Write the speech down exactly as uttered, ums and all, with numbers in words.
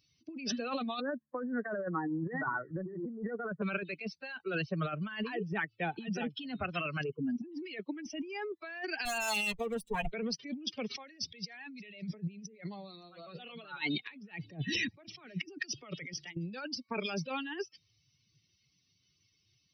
Purista de la moda, posi una cara de mans, eh? Val, doncs és millor que la samarreta aquesta la deixem a l'armari. Exacte. I exacte. Per quina part de l'armari comencem? Doncs mira, començaríem per, uh, pel vestuari, per vestir-nos per fora i després ja mirarem per dins, aviam, la, la, la, la roba de bany. Exacte. Per fora, què és el que es porta aquest any? Doncs per les dones